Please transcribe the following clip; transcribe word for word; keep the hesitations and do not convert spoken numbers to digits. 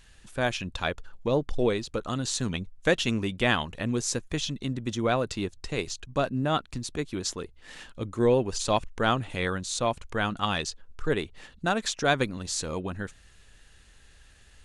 fashion type, well-poised but unassuming, fetchingly gowned and with sufficient individuality of taste, but not conspicuously. A girl with soft brown hair and soft brown eyes, pretty, not extravagantly so when her